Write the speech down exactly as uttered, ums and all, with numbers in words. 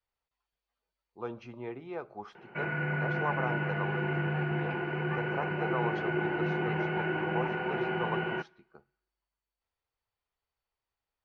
L'enginyeria acústica és la branca de l'enginyeria que tracta de les aplicacions tecnològiques de l'acústica.